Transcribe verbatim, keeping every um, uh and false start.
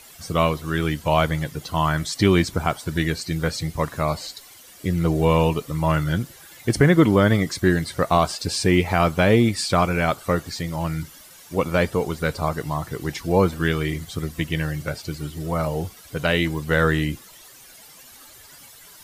that I was really vibing at the time. Still is perhaps the biggest investing podcast in the world at the moment. It's been a good learning experience for us to see how they started out focusing on what they thought was their target market, which was really sort of beginner investors as well. But they were very